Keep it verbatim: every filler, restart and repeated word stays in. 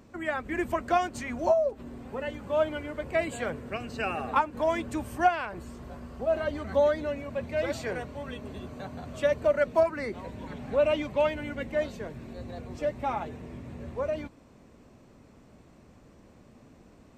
Beautiful country. Woo! Where are you going on your vacation? France. I'm going to France. Where are you going on your vacation? Czech Republic. Czech Republic. Where are you going on your vacation? Czechia. Where are you?